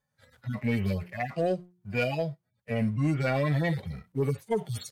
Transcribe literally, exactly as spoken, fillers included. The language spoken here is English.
companies like Apple, Dell, and Booz Allen Hamilton, with a focus